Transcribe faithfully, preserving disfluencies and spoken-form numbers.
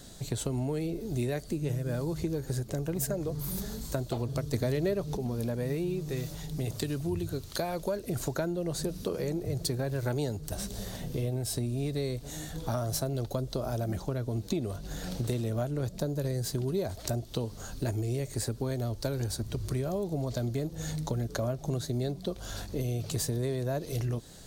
que son muy didácticas y pedagógicas que se están realizando, tanto por parte de Carabineros como de la P D I, del Ministerio Público, cada cual enfocando, ¿no es cierto?, en entregar herramientas, en seguir eh, avanzando en cuanto a la mejora continua, de elevar los estándares de seguridad, tanto las medidas que se pueden adoptar desde el sector privado como también con el cabal conocimiento eh, que se debe dar en lo